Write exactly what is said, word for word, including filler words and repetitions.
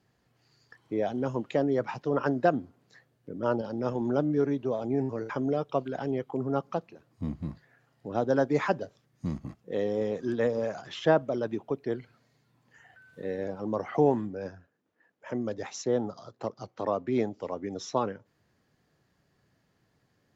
هي أنهم كانوا يبحثون عن دم، بمعنى أنهم لم يريدوا أن ينهوا الحملة قبل أن يكون هناك قتلى، وهذا الذي حدث. الشاب الذي قتل المرحوم محمد حسين الطرابين طرابين الصانع،